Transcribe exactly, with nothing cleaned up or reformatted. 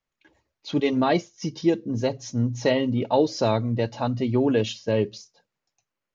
Zu den meistzitierten Sätzen zählen die Aussagen der Tante Jolesch selbst.